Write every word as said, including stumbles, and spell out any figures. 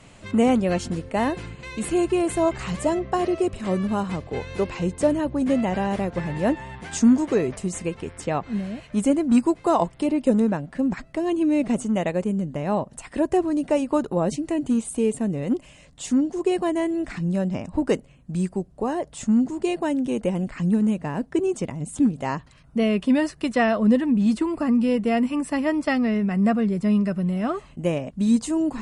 네, 안녕하십니까? 세계에서 가장 빠르게 변화하고 또 발전하고 있는 나라라고 하면 중국을 들 수가 있겠죠. 네. 이제는 미국과 어깨를 겨눌 만큼 막강한 힘을 가진 나라가 됐는데요. 자, 그렇다 보니까 이곳 워싱턴 디씨에서는 중국에 관한 강연회 혹은 미국과 중국의 관계에 대한 강연회가 끊이질 않습니다. 네, 김현숙 기자, 오늘은 미중 관계에 대한 행사 현장을 만나볼 예정인가 보네요. 네, 미중